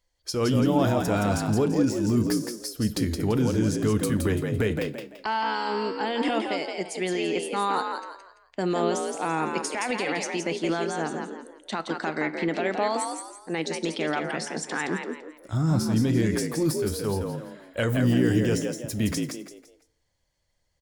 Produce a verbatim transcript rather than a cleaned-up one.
So, so you know I have to ask, ask what is Luke's sweet tooth? What is what his go-to bake? bake? Um, I don't know if it, it's really, it's not the most um, extravagant recipe, but he loves um, chocolate-covered peanut butter balls, and I just make it around Christmas time. Ah, so you make it exclusive, so every year he gets to be